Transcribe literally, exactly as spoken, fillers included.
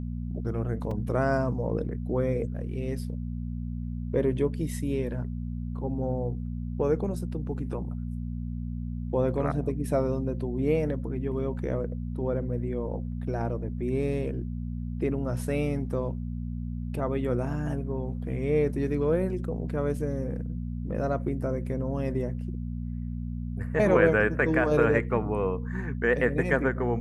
porque nos reencontramos de la escuela y eso, pero yo quisiera como poder conocerte un poquito más, poder conocerte Claro. quizás de dónde tú vienes, porque yo veo que a ver, tú eres medio claro de piel, tiene un acento, cabello largo, que esto, yo digo, él como que a veces me da la pinta de que no es de aquí, pero veo Bueno, que este tú eres caso de es aquí, como, este caso es es como